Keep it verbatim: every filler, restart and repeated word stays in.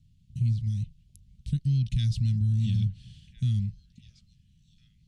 He's my old cast member. Yeah. Know. Um,